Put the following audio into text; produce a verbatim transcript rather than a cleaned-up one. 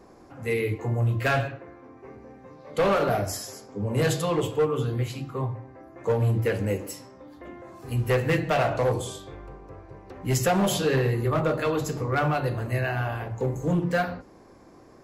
de comunicar todas las comunidades, todos los pueblos de México con Internet. Internet para todos. Y estamos eh, llevando a cabo este programa de manera conjunta.